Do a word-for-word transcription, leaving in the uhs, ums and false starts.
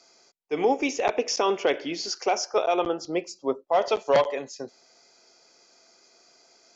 The movie's epic soundtrack uses classical elements mixed with parts of rock and synthpop.